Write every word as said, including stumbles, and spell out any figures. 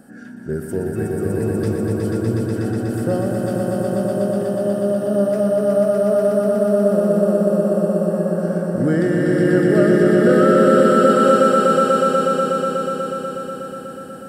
Before we go too far,